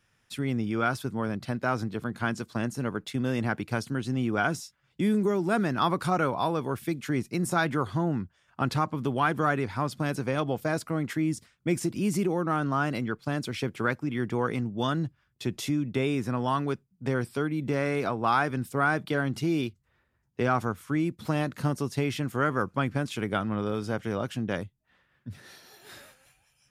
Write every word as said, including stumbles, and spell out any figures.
in the U S with more than ten thousand different kinds of plants and over two million happy customers in the U S. You can grow lemon, avocado, olive, or fig trees inside your home. On top of the wide variety of houseplants available, Fast Growing Trees makes it easy to order online, and your plants are shipped directly to your door in one to two days. And along with their thirty-day Alive and Thrive guarantee, they offer free plant consultation forever. Mike Pence should have gotten one of those after Election Day.